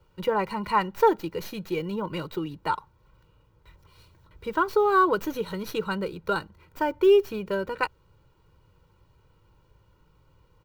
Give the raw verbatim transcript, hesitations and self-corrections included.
就来看看这几个细节你有没有注意到。比方说啊，我自己很喜欢的一段，在第一集的大概